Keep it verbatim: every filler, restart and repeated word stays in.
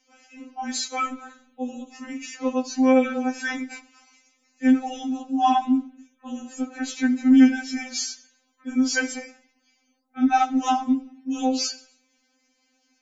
I spoke all preach God's word, I think, in all but one of the Christian communities in the city, and that one was